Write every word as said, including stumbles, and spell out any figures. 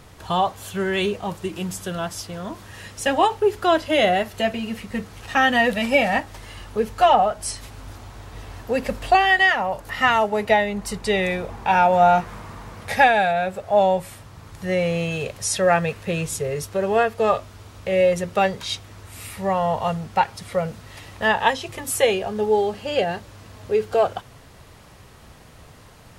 part three of the installation. So what we've got here, Debbie, if you could pan over here, we've got, we could plan out how we're going to do our curve of the ceramic pieces, but what I've got is a bunch from um, back to front. Now, as you can see on the wall here, we've got